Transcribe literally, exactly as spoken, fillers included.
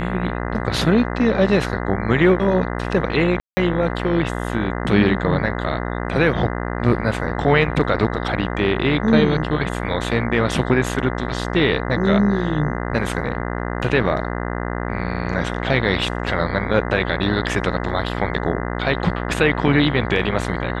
なんかそれってあれじゃないですか、こう無料、例えば英会話教室というよりかはなんか、例えばほ、どなんですかね、公園とかどっか借りて、英う会話ん。教室の宣伝はそこでするとして、なうんか、ん。なんですかね、例えば、うーん、なんですか、海外からな誰か留学生とかと巻き込んで、こう、海国際交流イベントやりますみたいな